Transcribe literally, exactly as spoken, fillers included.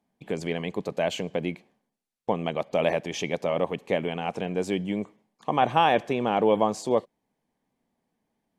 közvéleménykutatásunk pedig pont megadta a lehetőséget arra, hogy kellően átrendeződjünk. Ha már há er témáról van szó,